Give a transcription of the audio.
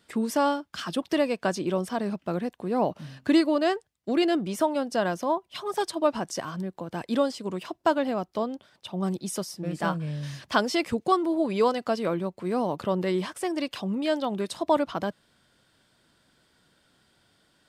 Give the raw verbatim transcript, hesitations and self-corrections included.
교사 가족들에게까지 이런 살해 협박을 했고요. 음. 그리고는 우리는 미성년자라서 형사처벌받지 않을 거다. 이런 식으로 협박을 해왔던 정황이 있었습니다. 세상에. 당시에 교권보호위원회까지 열렸고요. 그런데 이 학생들이 경미한 정도의 처벌을 받았